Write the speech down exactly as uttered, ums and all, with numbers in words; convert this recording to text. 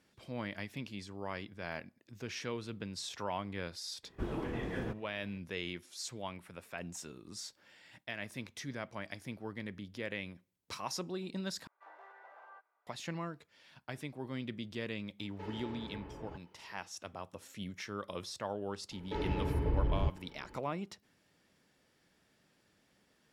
point, I think he's right that the shows have been strongest when they've swung for the fences. And I think to that point, I think we're going to be getting, possibly in this question mark, I think we're going to be getting a really important test about the future of Star Wars T V in the form of The Acolyte.